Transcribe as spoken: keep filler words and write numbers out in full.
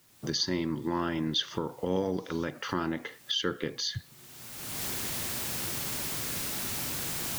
the same lines for all electronic circuits.